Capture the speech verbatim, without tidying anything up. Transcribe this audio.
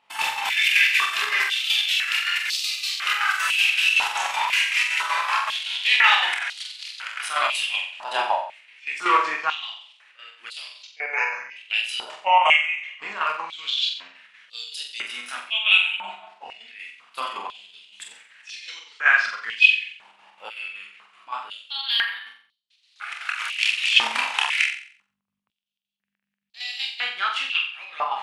你好，邵老师好，大家好。请自我介绍。呃，我叫波兰，来自波兰。平常的工作是什么？呃，在北京上波兰。哦，对，朝九晚五的工作。今天会带来什么歌曲？呃，妈的。波兰。哎哎哎，你要去哪儿啊？